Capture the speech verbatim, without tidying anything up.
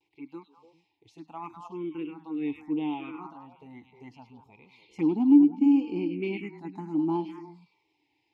escrito. Este trabajo es un retrato de Julia Navarro a través de, de esas mujeres. Seguramente eh, me he retratado más